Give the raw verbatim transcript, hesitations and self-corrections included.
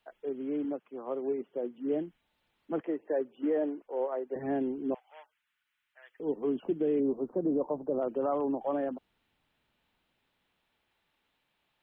celiyey markii hore way istaajiyeen markay istaajiyeen oo ay dhaheen noqo wuxuu isku dayay wuxuu iska dhigay qof gadaal gadaal u noqonaya